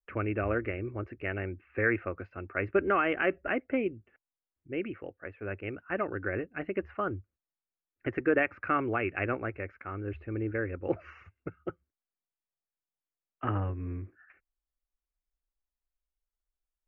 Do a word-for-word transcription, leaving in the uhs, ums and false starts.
twenty dollar game. Once again, I'm very focused on price. But no, I, I, I paid maybe full price for that game. I don't regret it. I think it's fun. It's a good X COM light. I don't like X COM. There's too many variables. um,